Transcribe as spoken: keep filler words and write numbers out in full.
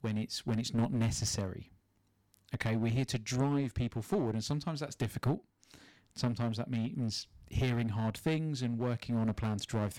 when it's when it's not necessary. Okay, we're here to drive people forward, and sometimes that's difficult. Sometimes that means hearing hard things and working on a plan to drive